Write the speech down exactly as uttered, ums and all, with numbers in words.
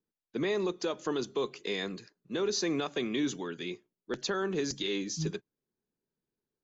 The man looked up from his book and, noticing nothing newsworthy, returned his gaze to the